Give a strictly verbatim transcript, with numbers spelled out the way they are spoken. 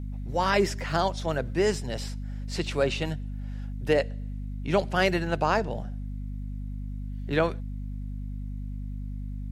wise counsel in a business situation that you don't find it in the Bible. You don't